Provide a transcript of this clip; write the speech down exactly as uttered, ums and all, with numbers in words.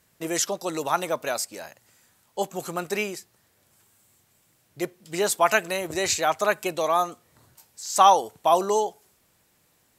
निवेशकों को लुभाने का प्रयास किया है। उप मुख्यमंत्री ब्रजेश पाठक ने विदेश यात्रा के दौरान साओ पाउलो